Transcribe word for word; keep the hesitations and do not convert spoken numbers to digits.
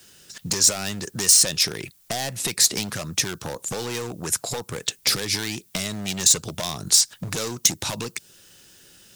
designed this century. Add fixed income to your portfolio with corporate, treasury, and municipal bonds. Go to public